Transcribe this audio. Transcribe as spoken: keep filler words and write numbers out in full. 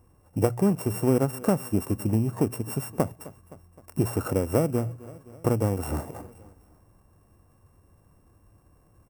Докончи свой рассказ, если тебе не хочется спать. И Шахразада продолжала.